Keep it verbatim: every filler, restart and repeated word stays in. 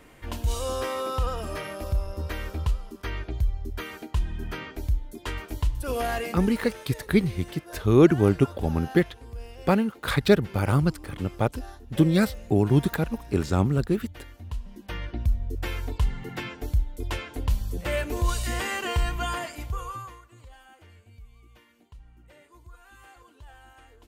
امریکہ کتھ کٔنۍ ہیٚکہ تھرڈ ورلڈ قومن پیٹھ پنٕنۍ کھچر برآمد کرنہٕ پتہٕ دنیاہس اولوٗدٕ کرنُک الزام لگٲوتھ؟